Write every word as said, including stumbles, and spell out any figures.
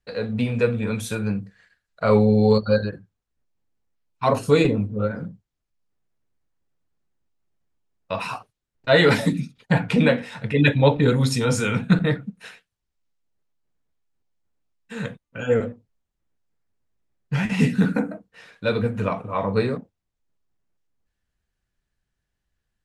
بي ام دبليو ام سبعة، او حرفيا فاهم؟ أح- ايوه. اكنك اكنك مافيا روسي مثلا. ايوه. لا بجد الع- العربيه.